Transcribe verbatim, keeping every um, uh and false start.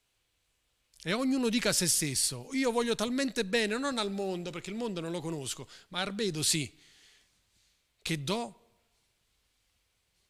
E ognuno dica a se stesso: io voglio talmente bene, non al mondo, perché il mondo non lo conosco, ma Arbedo sì, che do